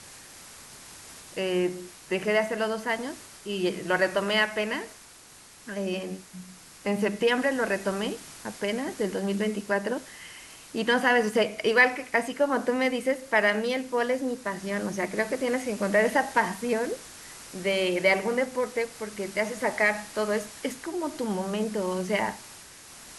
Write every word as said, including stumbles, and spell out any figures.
Eh, dejé de hacerlo dos años y lo retomé apenas. En, en septiembre lo retomé apenas del dos mil veinticuatro. Y no sabes, o sea, igual que así como tú me dices, para mí el pole es mi pasión. O sea, creo que tienes que encontrar esa pasión de, de algún deporte porque te hace sacar todo. Es, es como tu momento, o sea.